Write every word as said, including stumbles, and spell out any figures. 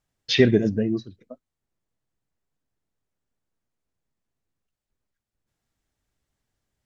الشير ده ازاي وصل كده؟